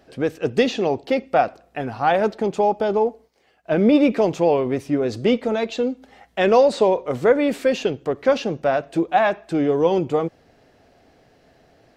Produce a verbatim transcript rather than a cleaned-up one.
with additional kick pad and hi-hat control pedal, a MIDI controller with U S B connection, and also a very efficient percussion pad to add to your own drum.